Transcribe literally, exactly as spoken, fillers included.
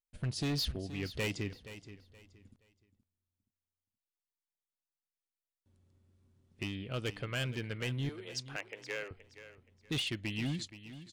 References will be updated. The other command in the menu is pack and go. This should be used